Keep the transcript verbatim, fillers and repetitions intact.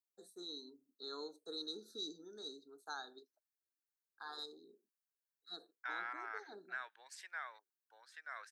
Assim, eu treinei firme mesmo, sabe? Aí, é, com Ah, certeza. não, bom sinal. Bom sinal.